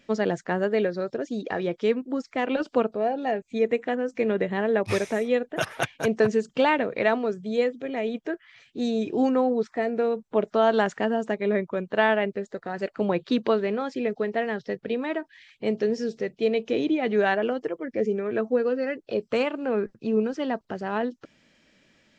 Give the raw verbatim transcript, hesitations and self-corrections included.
a las casas de los otros y había que buscarlos por todas las siete casas que nos dejaran la puerta abierta. Entonces, claro, éramos diez veladitos y uno buscando por todas las casas hasta que los encontrara. Entonces tocaba hacer como equipos de no, si lo encuentran a usted primero, entonces usted tiene que ir y ayudar al otro porque si no los juegos eran eternos y uno se la pasaba al